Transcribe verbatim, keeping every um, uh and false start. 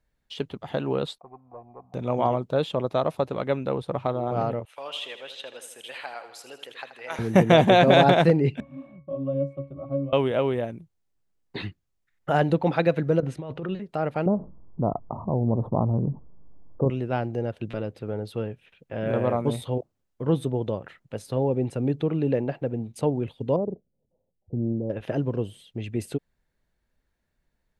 الش بتبقى حلوة يا اسطى جدا جدا، لو ما مم. عملتهاش ولا تعرفها تبقى جامدة أوي صراحة ما يعني. اعرف. معرفهاش يا باشا، بس الريحة وصلت لي لحد هنا. من دلوقتي جوعتني. والله يا اسطى بتبقى حلوة أوي أوي يعني. عندكم حاجة في البلد اسمها تورلي، تعرف عنها؟ لا، أول مرة أسمع عنها دي. تورلي ده عندنا في البلد في بني سويف. ده عبارة آه عن إيه؟ بص، هو رز بخضار، بس هو بنسميه تورلي لأن احنا بنسوي الخضار في ال- في قلب الرز، مش بيستوي.